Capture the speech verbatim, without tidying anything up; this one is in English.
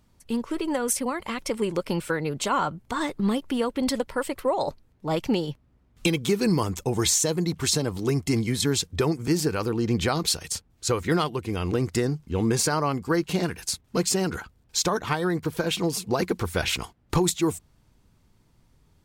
including those who aren't actively looking for a new job, but might be open to the perfect role, like me. In a given month, over seventy percent of LinkedIn users don't visit other leading job sites. So if you're not looking on LinkedIn, you'll miss out on great candidates, like Sandra. Start hiring professionals like a professional. Post your